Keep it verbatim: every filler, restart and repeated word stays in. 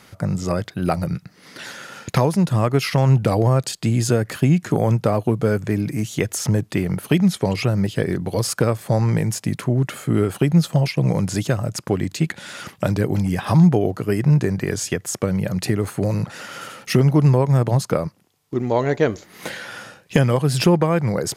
Seit langem. Tausend Tage schon dauert dieser Krieg und darüber will ich jetzt mit dem Friedensforscher Michael Broska vom Institut für Friedensforschung und Sicherheitspolitik an der Uni Hamburg reden, denn der ist jetzt bei mir am Telefon. Schönen guten Morgen, Herr Broska. Guten Morgen, Herr Kempf. Ja, noch ist Joe Biden U S